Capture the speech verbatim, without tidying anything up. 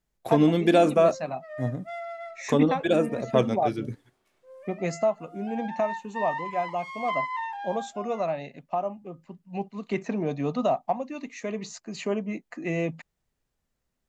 Hani bu konunun dediğin biraz gibi daha mesela Hı hı. şu bir konunun tane biraz ünlünün bir daha sözü pardon özür vardı. dilerim. Yok estağfurullah. Ünlünün bir tane sözü vardı. O geldi aklıma da. Ona soruyorlar hani e, para e, pu- mutluluk getirmiyor diyordu da. Ama diyordu ki şöyle bir sıkı, şöyle bir e,